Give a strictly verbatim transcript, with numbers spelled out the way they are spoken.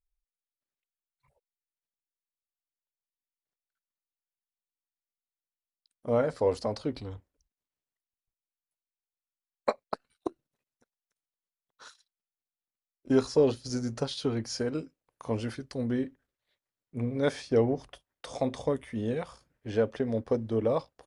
Ouais, faut rajouter un truc là. Hier soir, je faisais des tâches sur Excel. Quand j'ai fait tomber neuf yaourts, trente-trois cuillères, j'ai appelé mon pote Dollar